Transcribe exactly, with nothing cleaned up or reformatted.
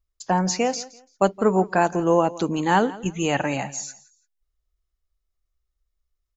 substàncies pot provocar dolor abdominal i diarrees.